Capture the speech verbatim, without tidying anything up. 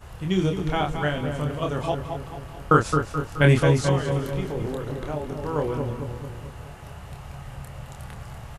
He knew that the path ran in front of other halls on Earth, and he felt sorry for the people who were compelled to burrow in them.